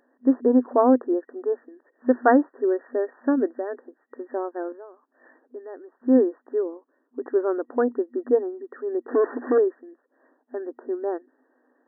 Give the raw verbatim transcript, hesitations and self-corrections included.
This inequality of conditions sufficed to assure some advantage to Jean Valjean in that mysterious duel which was on the point of beginning between the two situations and the two men.